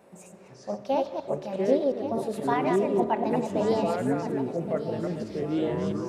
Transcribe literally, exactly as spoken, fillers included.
¿Por qué? Porque allí con sus pares comparten experiencias.